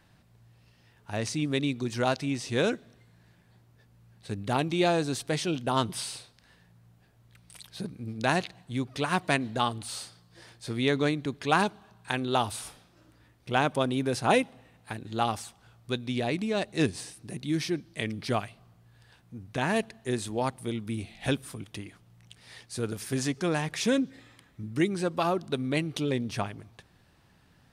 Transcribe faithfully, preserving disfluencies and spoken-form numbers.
I see many Gujaratis here. So Dandiya is a special dance. So that you clap and dance. So we are going to clap and laugh. Clap on either side and laugh. But the idea is that you should enjoy. That is what will be helpful to you. So the physical action brings about the mental enjoyment.